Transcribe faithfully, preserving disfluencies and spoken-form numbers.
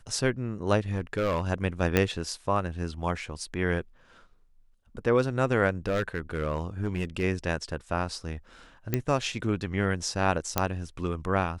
A certain light-haired girl had made vivacious fun at his martial spirit, but there was another and darker girl whom he had gazed at steadfastly, and he thought she grew demure and sad at sight of his blue and brass.